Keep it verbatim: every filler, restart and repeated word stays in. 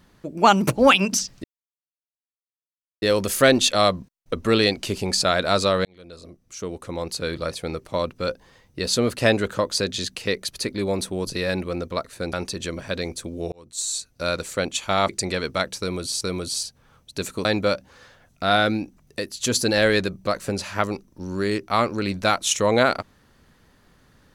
one point. Yeah, well, the French are a brilliant kicking side, as are England, as I'm sure we'll come on to later in the pod. But yeah, some of Kendra Cocksedge's kicks, particularly one towards the end when the Blackburn Antagem are heading towards uh, the French half and gave it back to them was them was, was difficult. But um, it's just an area that Black Ferns haven't re- aren't really that strong at.